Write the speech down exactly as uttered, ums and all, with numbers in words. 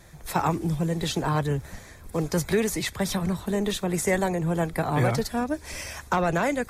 verarmten holländischen Adel. Und das Blöde ist, ich spreche auch noch Holländisch, weil ich sehr lange in Holland gearbeitet ja. habe. Aber nein, der